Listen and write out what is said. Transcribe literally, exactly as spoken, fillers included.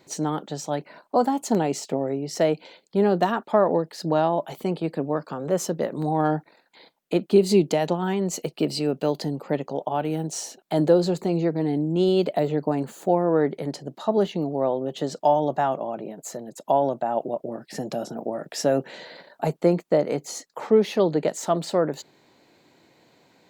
It's not just like, oh, that's a nice story. You say, you know, that part works well. I think you could work on this a bit more. It gives you deadlines. It gives you a built-in critical audience. And those are things you're going to need as you're going forward into the publishing world, which is all about audience and it's all about what works and doesn't work. So I think that it's crucial to get some sort of